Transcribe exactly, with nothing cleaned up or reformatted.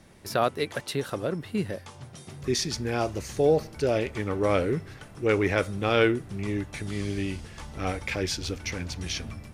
साथ एक अच्छी खबर भी है। This is now the fourth day in a row where we have no new community uh, cases of transmission.